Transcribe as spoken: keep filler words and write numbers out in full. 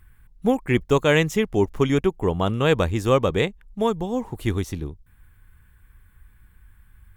মোৰ ক্ৰিপ্ট'কাৰেঞ্চীৰ পৰ্টফলিঅ'টো ক্ৰমান্বয়ে বাঢ়ি যোৱাৰ বাবে মই বৰ সুখী হৈছিলোঁ।